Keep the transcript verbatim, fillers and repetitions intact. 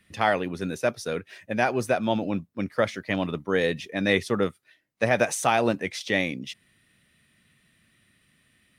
entirely was in this episode. And that was that moment when, when Crusher came onto the bridge and they sort of, they had that silent exchange.